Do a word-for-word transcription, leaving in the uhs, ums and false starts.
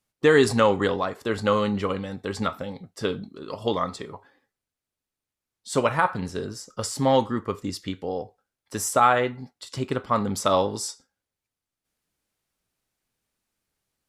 there is no real life. There's no enjoyment. There's nothing to hold on to. So what happens is a small group of these people decide to take it upon themselves